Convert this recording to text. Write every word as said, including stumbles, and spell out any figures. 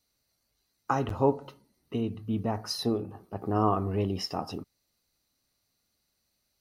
I'd hoped they'd be back soon, but now I'm really starting.